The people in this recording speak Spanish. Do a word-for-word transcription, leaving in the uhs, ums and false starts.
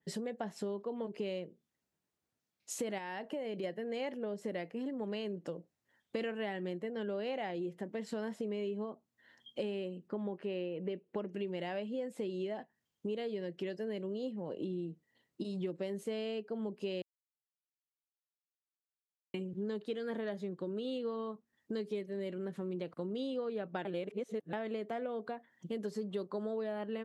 Eso me pasó como que, ¿será que debería tenerlo? ¿Será que es el momento? Pero realmente no lo era. Y esta persona sí me dijo eh, como que de por primera vez y enseguida, mira, yo no quiero tener un hijo. Y, y yo pensé como que eh, no quiere una relación conmigo, no quiere tener una familia conmigo y aparte esa tableta loca, entonces yo cómo voy a darle